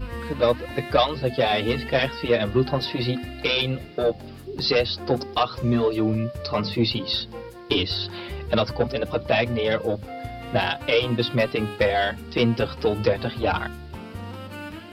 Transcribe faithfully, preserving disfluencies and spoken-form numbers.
dat de kans dat jij H I V krijgt via een bloedtransfusie één op zes tot acht miljoen transfusies is. En dat komt in de praktijk neer op nou, één besmetting per twintig tot dertig jaar.